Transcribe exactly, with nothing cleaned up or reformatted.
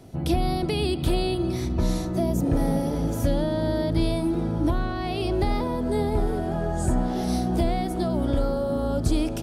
Can't be king, there's method in my madness. There's no logic